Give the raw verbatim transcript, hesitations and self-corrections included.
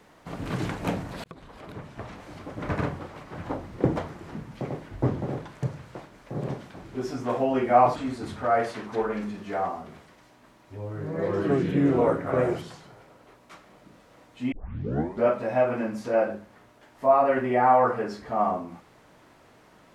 This is the Holy Gospel of Jesus Christ according to John. Glory, Glory to you, Lord Christ. Jesus looked up to heaven and said, Father, the hour has come.